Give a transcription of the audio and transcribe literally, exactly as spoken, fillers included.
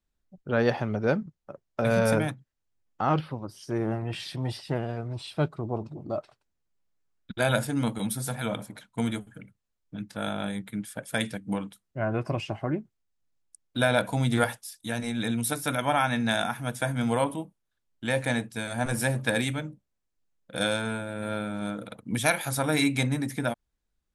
ريح المدام. اكيد آه. سمعت. عارفه بس مش مش مش فاكره برضه، لا. لا لا، فيلم مسلسل حلو على فكرة، كوميدي وحلو. انت يمكن فا- فايتك برضه. يعني ده ترشحه لي؟ لا لا، كوميدي بحت. يعني المسلسل عبارة عن ان احمد فهمي مراته، اللي هي كانت هنا الزاهد تقريبا، آه، مش عارف حصل لها ايه، اتجننت كده